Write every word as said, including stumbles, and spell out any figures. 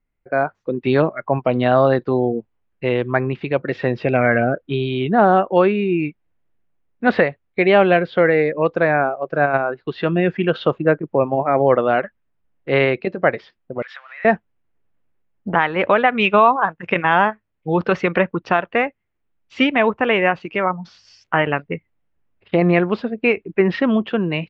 acá contigo, acompañado de tu eh, magnífica presencia, la verdad. Y nada, hoy, no sé, quería hablar sobre otra, otra discusión medio filosófica que podemos abordar. Eh, ¿qué te parece? ¿Te parece buena idea? Dale, hola amigo, antes que nada, gusto siempre escucharte. Sí, me gusta la idea, así que vamos adelante. Genial, vos sabés que pensé mucho en